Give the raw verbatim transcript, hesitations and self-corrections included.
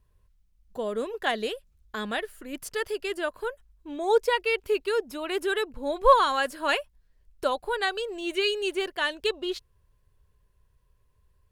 গরমকালে আমার ফ্রিজটা থেকে যখন মৌচাকের থেকেও জোরে জোরে ভোঁ ভোঁ আওয়াজ হয়, তখন আমি নিজেই নিজের কানকে বিস্